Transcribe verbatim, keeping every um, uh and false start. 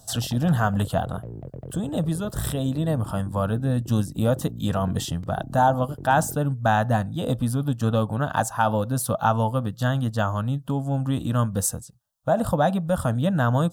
قصر شیرین حمله کردن. تو این اپیزود خیلی نمیخوایم وارد جزئیات ایران بشیم و در واقع قصد داریم بعداً یه اپیزود جداگانه از حوادث و عواقب جنگ جهانی دوم روی ایران بسازیم. ولی خب اگه بخوایم یه نمای